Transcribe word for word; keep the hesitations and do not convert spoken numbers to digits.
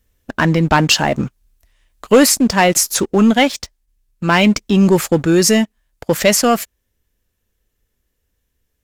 an den Bandscheiben. Größtenteils zu Unrecht, meint Ingo Froboese, Professor